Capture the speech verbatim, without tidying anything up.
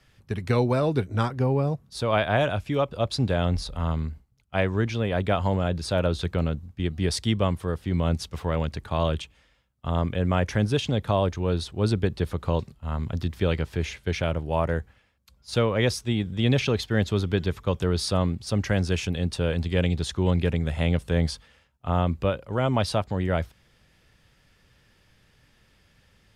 Did it go well? Did it not go well? So I, I had a few up, ups and downs. Um, I originally, I got home and I decided I was going to be, be a ski bum for a few months before I went to college. Um, and my transition to college was was a bit difficult. Um, I did feel like a fish fish out of water. So I guess the the initial experience was a bit difficult. There was some some transition into into getting into school and getting the hang of things. Um, but around my sophomore year, I